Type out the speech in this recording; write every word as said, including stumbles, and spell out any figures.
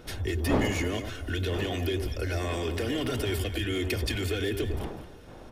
Et début juin, le dernier en date, la dernière en date avait frappé le quartier de Valette.